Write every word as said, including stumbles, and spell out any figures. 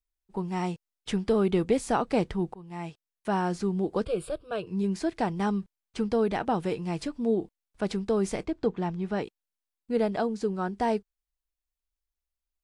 của ngài. Chúng tôi đều biết rõ kẻ thù của ngài, và dù mụ có thể rất mạnh nhưng suốt cả năm, chúng tôi đã bảo vệ ngài trước mụ, và chúng tôi sẽ tiếp tục làm như vậy. Người đàn ông dùng ngón tay